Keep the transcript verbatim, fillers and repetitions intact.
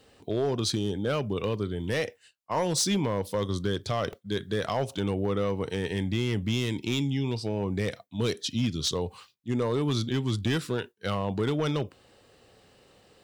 orders here and there, but other than that, I don't see motherfuckers that type that that often or whatever, and, and then being in uniform that much either. So you know, it was it was different, um, but it wasn't no